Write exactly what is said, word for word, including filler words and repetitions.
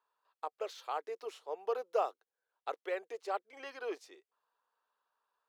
আপনার শার্টে তো সম্বরের দাগ আর প্যান্টে চাটনি লেগে রয়েছে।